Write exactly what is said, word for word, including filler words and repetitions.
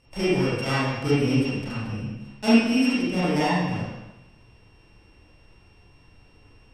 Hayward found good nature company, and easy to get along with.